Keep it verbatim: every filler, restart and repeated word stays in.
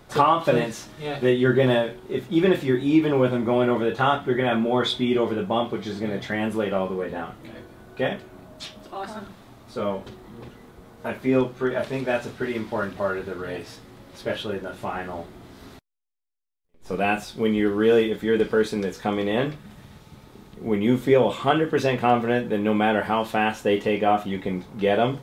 confidence yeah. that you're gonna, if even if you're even with them going over the top, you're gonna have more speed over the bump, which is gonna translate all the way down. Okay. Awesome. So I feel pretty. I think that's a pretty important part of the race, especially in the final. So that's when you're really, if you're the person that's coming in, when you feel one hundred percent confident that no matter how fast they take off, you can get them,